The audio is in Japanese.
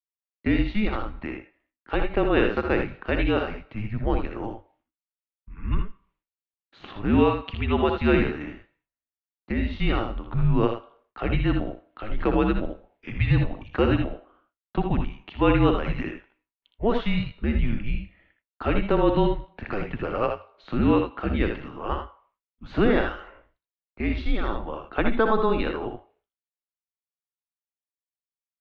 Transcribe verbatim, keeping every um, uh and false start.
天津飯って、カニ玉や堺にカニが入っているもんやろ。ん？それは君の間違いやで。天津飯の具は、カニでも、カニカマでも、エビでも、イカでも、特に決まりはないで。もしメニューに、カニ玉丼って書いてたら、それはカニやけどな。嘘やん。天津飯はカニ玉丼やろ。